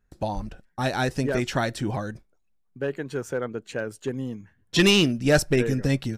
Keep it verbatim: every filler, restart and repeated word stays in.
bombed. I, I think yes. they tried too hard. Bacon just said on the chest, Janine. Janine, yes, Bacon, you thank you.